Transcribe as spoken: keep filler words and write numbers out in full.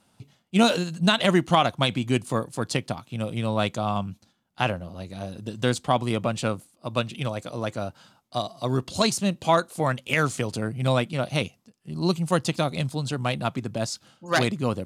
you know, not every product might be good for, for TikTok, you know, you know, like, um, I don't know, like, uh, th there's probably a bunch of, a bunch, you know, like, like a, a, a replacement part for an air filter, you know, like, you know, hey, looking for a TikTok influencer might not be the best right. way to go there.